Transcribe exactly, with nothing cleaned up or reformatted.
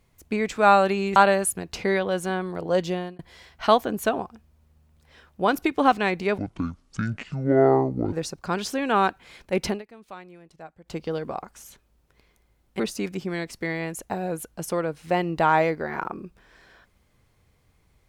spirituality, status, materialism, religion, health, and so on. Once people have an idea of what they think you are, whether subconsciously or not, they tend to confine you into that particular box. And perceive the human experience as a sort of Venn diagram